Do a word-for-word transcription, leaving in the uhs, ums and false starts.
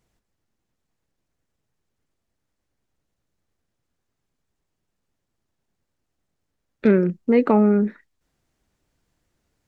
Ừ, mấy con